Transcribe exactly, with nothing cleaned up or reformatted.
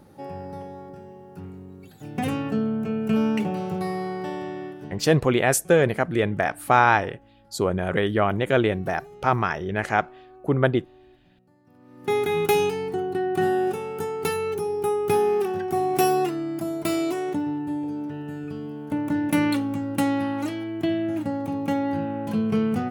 อย่างเช่นโพลีเอสเตอร์นะครับเรียนแบบฝ้ายส่วนเรยอนเนี่ยก็เรียนแบบผ้าไหมนะครับคุณบัณฑิต